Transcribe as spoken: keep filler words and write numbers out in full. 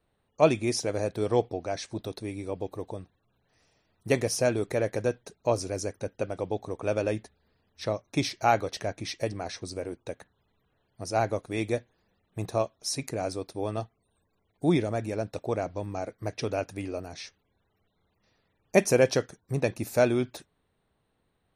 Alig észrevehető ropogás futott végig a bokrokon. Gyenge szellő kerekedett, az rezegtette meg a bokrok leveleit, s a kis ágacskák is egymáshoz verődtek. Az ágak vége, mintha szikrázott volna, újra megjelent a korábban már megcsodált villanás. Egyszerre csak mindenki felült,